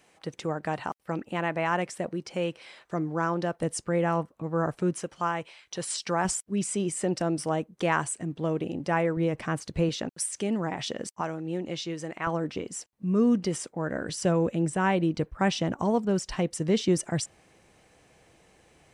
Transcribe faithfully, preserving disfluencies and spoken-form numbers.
to our gut health, from antibiotics that we take, from Roundup that's sprayed out over our food supply, to stress. We see symptoms like gas and bloating, diarrhea, constipation, skin rashes, autoimmune issues, and allergies, mood disorders. So anxiety, depression, all of those types of issues are